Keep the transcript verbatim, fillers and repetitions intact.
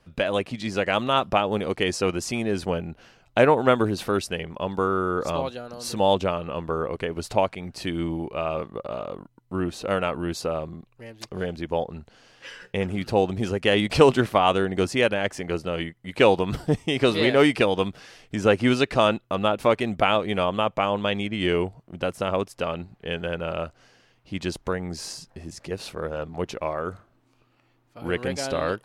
like he's like, I'm not buying. Okay, so the scene is when I don't remember his first name, Umber, Small um, John Umber. Small John Umber. Okay, was talking to uh, uh, Roose or not Roose, um, Ramsey. Ramsey Bolton, and he told him, he's like, yeah, you killed your father, and he goes, he had an accent. He goes, no, you, you killed him. He goes, yeah. we know you killed him. He's like, he was a cunt. I'm not fucking bound. You know, I'm not bowing my knee to you. That's not how it's done. And then uh, he just brings his gifts for him, which are Rick, Rick and Stark.